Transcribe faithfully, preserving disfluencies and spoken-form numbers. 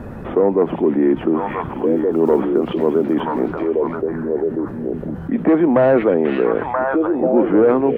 São das colheitas em mil novecentos e noventa e cinco. E teve mais ainda. O governo